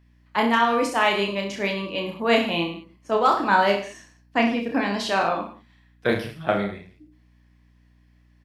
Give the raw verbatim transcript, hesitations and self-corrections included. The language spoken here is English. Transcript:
and now residing and training in Hue Hin. So welcome, Alex. Thank you for coming on the show. Thank you for having me.